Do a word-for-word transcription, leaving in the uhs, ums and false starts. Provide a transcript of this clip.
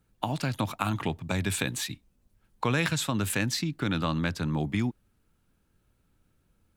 Altijd nog aankloppen bij Defensie. Collega's van Defensie kunnen dan met een mobiel